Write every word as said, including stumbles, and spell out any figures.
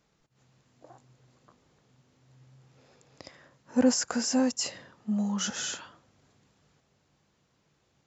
рассказать можешь